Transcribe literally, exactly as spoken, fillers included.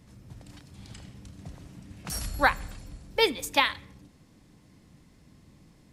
Right, business time.